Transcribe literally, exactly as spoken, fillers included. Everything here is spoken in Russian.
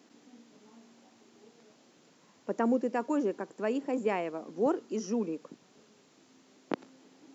Потому ты такой же, как твои хозяева, вор и жулик.